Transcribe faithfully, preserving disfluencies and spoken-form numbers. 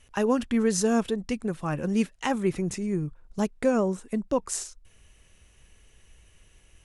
I want to be reserved and dignified and leave everything to you, like girls in books.